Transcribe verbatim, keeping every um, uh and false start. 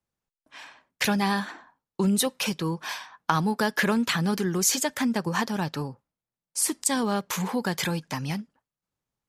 그러나 운 좋게도 암호가 그런 단어들로 시작한다고 하더라도 숫자와 부호가 들어있다면